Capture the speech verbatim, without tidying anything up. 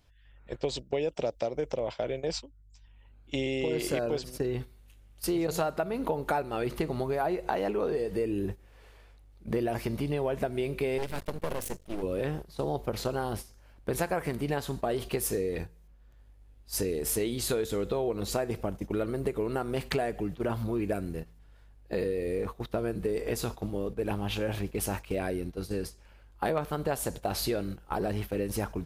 Entonces voy a tratar de trabajar en eso. Puede Y, y ser, pues, sí. Sí, o ujú, sea, también con calma, ¿viste? Como que hay, hay algo de- del, del argentino igual también que es bastante receptivo, ¿eh? Somos personas... Pensá que Argentina es un país que se, se, se hizo, y sobre todo Buenos Aires particularmente, con una mezcla de culturas muy grande. Eh, justamente eso es como de las mayores riquezas que hay. Entonces hay bastante aceptación a las diferencias culturales.